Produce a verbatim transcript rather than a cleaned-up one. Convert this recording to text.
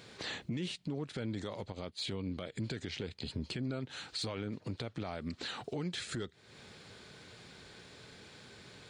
Nicht notwendige Operationen bei intergeschlechtlichen Kindern sollen unterbleiben. Und für